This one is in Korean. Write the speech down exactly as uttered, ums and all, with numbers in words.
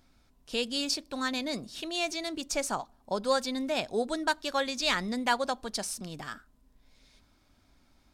개기일식 동안에는 희미해지는 빛에서 어두워지는데 오 분밖에 걸리지 않는다고 덧붙였습니다.